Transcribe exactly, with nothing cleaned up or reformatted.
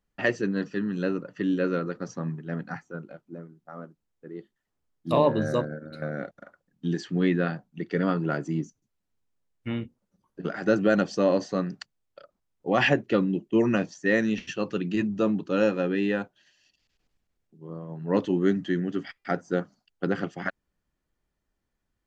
باحس إن الفيلم الأزرق الفيل الأزرق ده قسمًا بالله من أحسن الأفلام اللي اتعملت في التاريخ ل آه بالضبط. اللي اسمه إيه ده، لكريم عبد العزيز. إمم. الأحداث بقى نفسها أصلًا واحد كان دكتور نفساني شاطر جدًا بطريقة غبية، ومراته وبنته يموتوا في حادثة، فدخل في ح